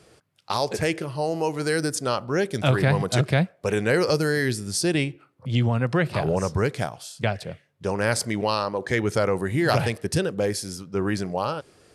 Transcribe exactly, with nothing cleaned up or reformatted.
I'll take a home over there that's not brick in three one one two. Okay. But in other areas of the city, you want a brick house. I want a brick house. Gotcha. Don't ask me why I'm okay with that over here. Right. I think the tenant base is the reason why.